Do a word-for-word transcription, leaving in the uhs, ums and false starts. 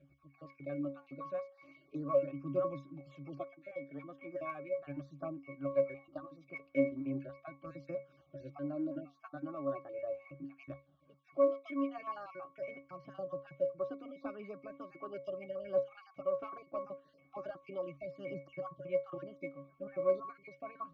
crear cosas y bueno, el futuro pues supuestamente creemos que queda bien, pero nos están, lo que necesitamos es que eh, mientras tanto ese nos están dando, nos están dando una buena calidad. ¿Cuándo terminará? O sea, vosotros no sabéis de plazos de cuándo terminarán las obras de Zorrozaurre y cuándo podrá finalizarse este gran proyecto urbanístico. Bueno, pues yo creo que estaremos